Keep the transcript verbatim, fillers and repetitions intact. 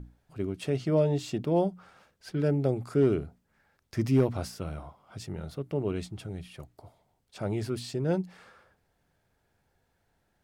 그리고 최희원 씨도 슬램덩크 드디어 봤어요 하시면서 또 노래 신청해 주셨고, 장희수 씨는